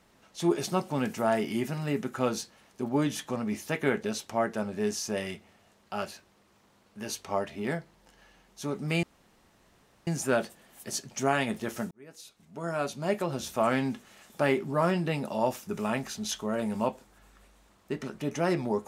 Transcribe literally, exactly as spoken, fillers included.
So it's not going to dry evenly because the wood's going to be thicker at this part than it is, say, at this part here. So it means that it's drying at different rates, whereas Michael has found by rounding off the blanks and squaring them up, they, they dry more